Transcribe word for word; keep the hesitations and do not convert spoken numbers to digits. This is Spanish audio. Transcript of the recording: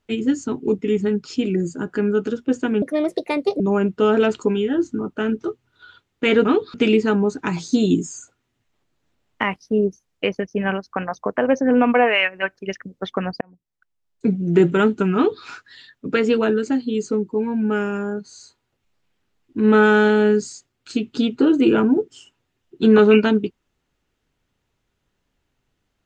países son- utilizan chiles. Acá nosotros pues también, ¿Comemos picante? no en todas las comidas, no tanto, pero ¿no? Utilizamos ajís. Ajís, ese sí no los conozco. Tal vez es el nombre de, de los chiles que nosotros conocemos. De pronto, ¿no? Pues igual los ajís son como más, más chiquitos, digamos, y no Ok. son tan picantes.